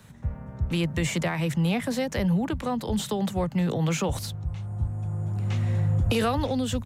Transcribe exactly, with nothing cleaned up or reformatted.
Wie het busje daar heeft neergezet en hoe de brand ontstond wordt nu onderzocht. Iran onderzoekt